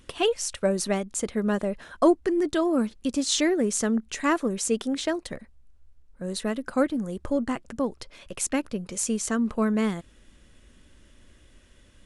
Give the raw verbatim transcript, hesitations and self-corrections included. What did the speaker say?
"Haste, Rose-Red," said her mother. "Open the door. It is surely some traveller seeking shelter." Rose-Red accordingly pulled back the bolt, expecting to see some poor man.